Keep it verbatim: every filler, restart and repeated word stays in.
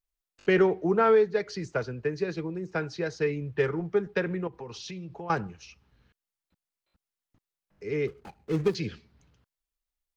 Pero una vez ya exista sentencia de segunda instancia, se interrumpe el término por cinco años. Eh, es decir,